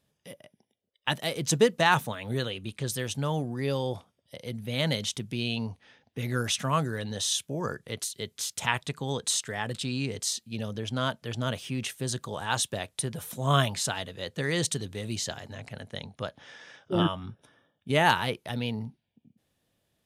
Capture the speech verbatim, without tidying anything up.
it's a bit baffling, really, because there's no real advantage to being bigger or stronger in this sport. It's it's tactical, it's strategy, it's, you know, there's not there's not a huge physical aspect to the flying side of it. There is to the bivvy side and that kind of thing. But yeah, um, yeah I, I mean,